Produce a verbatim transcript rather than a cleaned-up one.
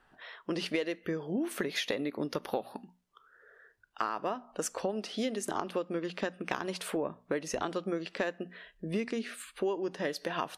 und ich werde beruflich ständig unterbrochen. Aber das kommt hier in diesen Antwortmöglichkeiten gar nicht vor, weil diese Antwortmöglichkeiten wirklich vorurteilsbehaftet